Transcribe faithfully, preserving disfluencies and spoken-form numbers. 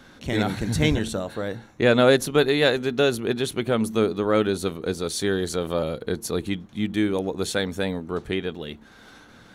can't you even know? contain yourself, right? Yeah, no, it's but yeah, it does. It just becomes the the road is a is a series of uh, it's like you you do the same thing repeatedly.